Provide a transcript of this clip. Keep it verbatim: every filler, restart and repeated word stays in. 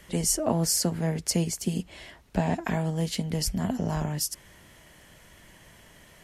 It is also very tasty, but our religion does not allow us to.